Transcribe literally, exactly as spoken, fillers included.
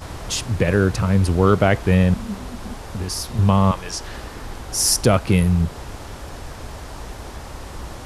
better times were back then. This mom is stuck in